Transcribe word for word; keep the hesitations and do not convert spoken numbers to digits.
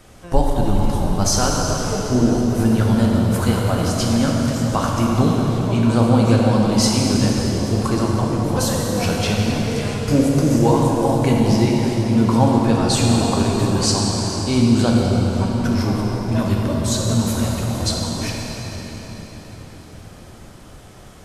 Porte de notre ambassade pour venir en aide à nos frères palestiniens par des dons, et nous avons également adressé une lettre au représentant du Croissant-Rouge algérien pour pouvoir organiser une grande opération de collecte de sang, et nous avons toujours une réponse de nos frères du Croissant-Rouge.